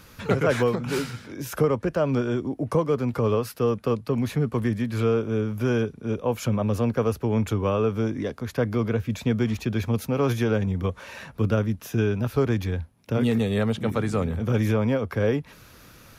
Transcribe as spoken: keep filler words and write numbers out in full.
No tak, bo skoro pytam, u kogo ten kolos, to, to, to musimy powiedzieć, że wy, owszem, Amazonka was połączyła, ale wy jakoś tak geograficznie byliście dość mocno rozdzieleni, bo, bo Dawid na Florydzie, tak? Nie, nie, nie, ja mieszkam w Arizonie. W Arizonie, okej. Okay.